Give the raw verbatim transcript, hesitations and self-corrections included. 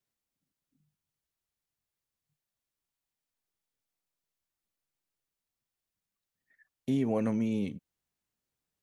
Y bueno, mi,